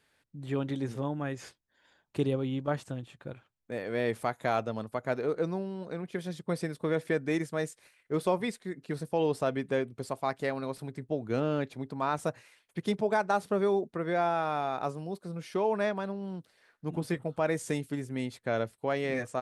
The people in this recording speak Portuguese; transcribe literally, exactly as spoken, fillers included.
de onde eles vão, mas queria ir bastante, cara. É, é, facada, mano, facada. Eu, eu não, eu não tive a chance de conhecer a discografia deles, mas eu só vi isso que, que você falou, sabe? da- Do pessoal falar que é um negócio muito empolgante, muito massa. Fiquei empolgadaço pra ver, o, pra ver a- as músicas no show, né? Mas não, não consegui Uhum. comparecer, infelizmente, cara. Ficou aí essa,